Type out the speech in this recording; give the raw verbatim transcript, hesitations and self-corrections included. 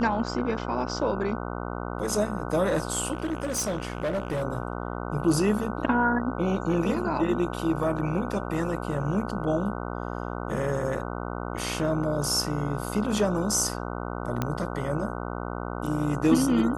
não se vê falar sobre. Pois é, então é super interessante, vale a pena. Inclusive, ah, um, um livro dele que vale muito a pena, que é muito bom, é, chama-se Filhos de Anansi, vale muito a pena. E Deus, uhum.